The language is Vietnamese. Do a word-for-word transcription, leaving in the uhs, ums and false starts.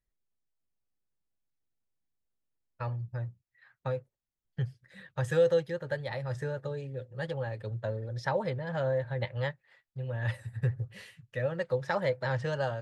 Không thôi, thôi. Hồi xưa tôi chưa tự tin vậy, hồi xưa tôi nói chung là cụm từ xấu thì nó hơi hơi nặng á, nhưng mà kiểu nó cũng xấu thiệt. Tại hồi xưa là